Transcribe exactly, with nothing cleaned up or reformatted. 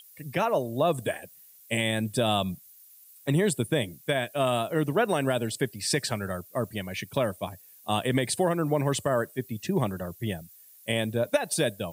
Gotta love that. And um, and here's the thing that uh, or the red line rather is fifty-six hundred R P M. I should clarify. Uh, it makes four hundred one horsepower at fifty-two hundred R P M. And uh, that said, though,